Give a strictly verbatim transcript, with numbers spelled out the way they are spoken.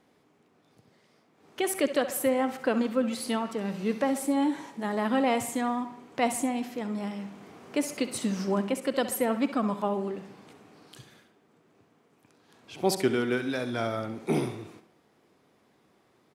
Qu'est-ce que tu observes comme évolution? Tu es un vieux patient dans la relation patient-infirmière. Qu'est-ce que tu vois? Qu'est-ce que tu as observé comme rôle? Je pense que le, le, la, la...